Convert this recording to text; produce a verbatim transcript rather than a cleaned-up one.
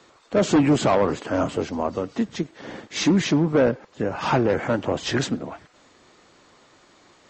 다 선주 사월을 태양서 좀하다 뒤직 십십에 이제 할래 현토 지었습니다.